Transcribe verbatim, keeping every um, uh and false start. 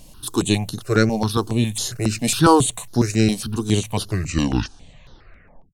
dzięki któremu, można powiedzieć, mieliśmy Śląsk później w drugiej Rzeczpospolitej.